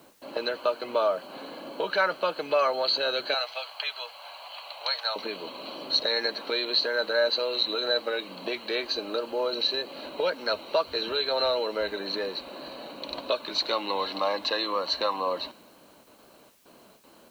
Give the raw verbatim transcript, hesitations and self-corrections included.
in their fucking bar. What kind of fucking bar wants to have those kind of fucking people waiting on people? Staring at the cleavage, staring at their assholes, looking at their big dicks and little boys and shit. What in the fuck is really going on with America these days? Fucking scumlords, man. Tell you what, scumlords.